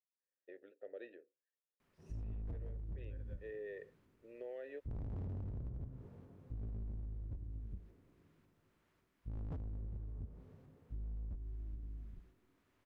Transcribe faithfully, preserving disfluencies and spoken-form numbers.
Amarillo. Sí, pero en fin, eh, no hay...